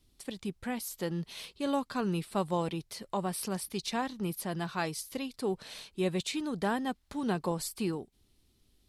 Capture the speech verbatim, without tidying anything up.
tvrdi Preston, je lokalni favorit. Ova slastičarnica na High Streetu je većinu dana puna gostiju.